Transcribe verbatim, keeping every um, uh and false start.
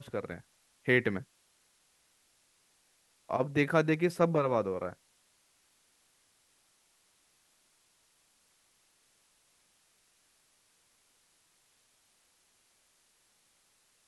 कर रहे हैं हेट में। अब देखा देखी सब बर्बाद हो रहा है।